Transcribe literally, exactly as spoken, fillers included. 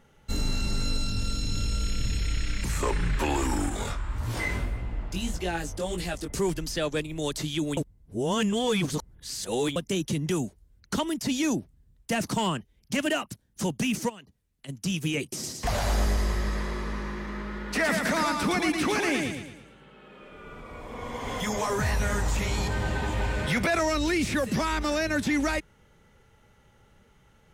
The Blue. These guys don't have to prove themselves anymore to you and one more you so what they can do. Coming to you, DEFCON. Give it up for B-Front and Deviates. DEFCON twenty twenty. You are energy. You better unleash your primal energy right